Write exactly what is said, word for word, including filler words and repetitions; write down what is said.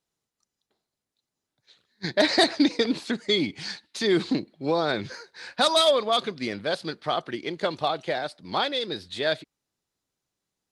And in three, two, one. Hello and welcome to the Investment Property Income Podcast. My name is Jeff.